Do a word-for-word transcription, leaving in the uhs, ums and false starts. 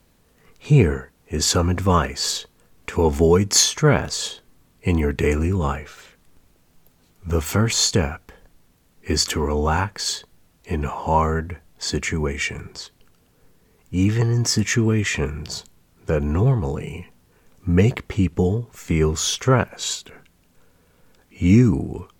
Here is some advice to avoid stress in your daily life. The first step is to relax in hard situations, even in situations that normally make people feel stressed. You